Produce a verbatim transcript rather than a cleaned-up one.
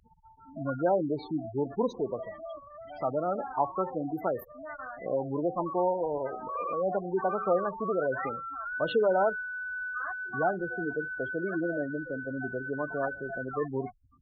म्हज्या इंडस्ट्री भरपूर स्कोप आसा. सादारण आफ्टर ट्वेंटी फायव भुरगो सामको येता म्हणजे ताका कळना कितें करायचें. अशा वेळार ह्या इंडस्ट्री भितर स्पेशली इव्हेंट मॅनेजमेंट कंपनी भितर किंवा त्या भितर